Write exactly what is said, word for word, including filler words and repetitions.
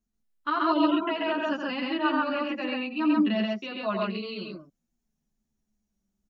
हाँ volume type रख सकते हैं। फिर हम लोग ऐसे करेंगे कि हम ड्रेस पे अकॉर्डिंगली